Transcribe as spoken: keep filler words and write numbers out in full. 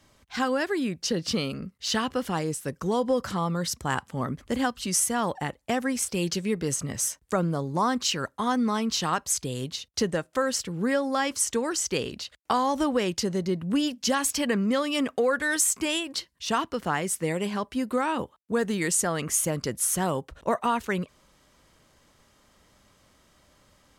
However you cha-ching, Shopify is the global commerce platform that helps you sell at every stage of your business. From the launch your online shop stage to the first real-life store stage, all the way to the did we just hit a million orders stage. Shopify's there to help you grow. Whether you're selling scented soap or offering